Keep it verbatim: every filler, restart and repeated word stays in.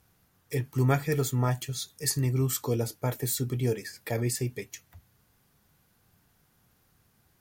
El plumaje de los machos es negruzco en las partes superiores, cabeza y pecho.